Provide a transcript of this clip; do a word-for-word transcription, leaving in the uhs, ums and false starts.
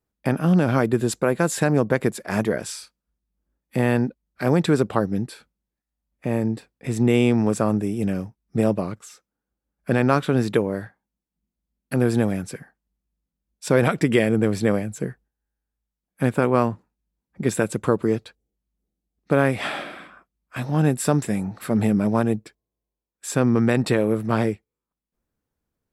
And I don't know how I did this, but I got Samuel Beckett's address. And I went to his apartment, and his name was on the, you know, mailbox. And I knocked on his door, and there was no answer. So I knocked again, and there was no answer. And I thought, well, I guess that's appropriate. But I, I wanted something from him. I wanted some memento of my